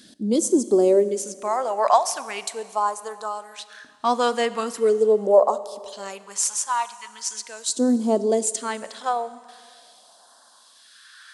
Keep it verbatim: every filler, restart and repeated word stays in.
Missus Blair and Missus Barlow were also ready to advise their daughters, although they both were a little more occupied with society than Missus Ghoster and had less time at home.